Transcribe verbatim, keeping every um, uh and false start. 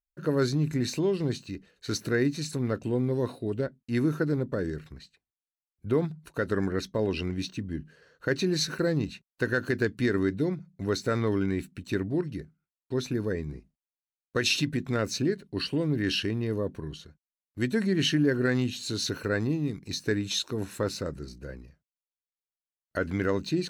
возникли сложности со строительством наклонного хода и выхода на поверхность. Дом, в котором расположен вестибюль, хотели сохранить, так как это первый дом, восстановленный в Петербурге после войны. Почти пятнадцать лет ушло на решение вопроса. В итоге решили ограничиться сохранением исторического фасада здания. Адмиралтейск